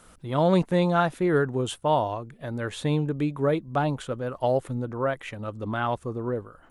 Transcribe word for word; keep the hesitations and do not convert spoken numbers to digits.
The only thing I feared was fog, and there seemed to be great banks of it off in the direction of the mouth of the river.